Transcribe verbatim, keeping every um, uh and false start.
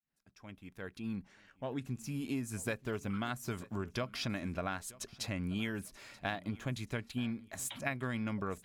twenty thirteen. What we can see is, is that there's a massive reduction in the last ten years. Uh, in twenty thirteen, a staggering number of